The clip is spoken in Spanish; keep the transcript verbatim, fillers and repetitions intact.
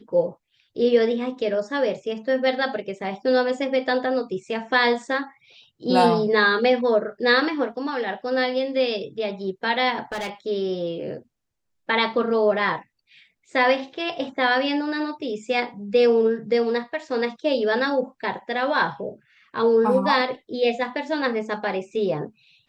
México. Y yo dije, ay, quiero saber si esto es verdad, porque sabes que uno a veces ve tanta noticia falsa y Claro. nada mejor, nada mejor como hablar con alguien de, de allí para, para que, para corroborar. ¿Sabes qué? Estaba viendo una noticia de un, de unas personas que iban a buscar trabajo a un Ajá. lugar y esas personas desaparecían.